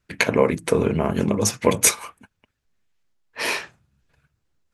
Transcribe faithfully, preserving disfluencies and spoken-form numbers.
el calor y todo, y no, yo no lo soporto.